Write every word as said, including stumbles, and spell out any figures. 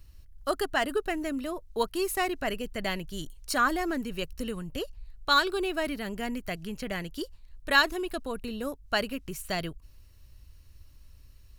ఒక పరుగు పందెంలో ఒకేసారి పరుగెత్తడానికి చాలా మంది వ్యక్తులు ఉంటే, పాల్గొనేవారి రంగాన్ని తగ్గించడానికి ప్రాథమిక పోటీల్లో పరుగెట్టిస్తారు.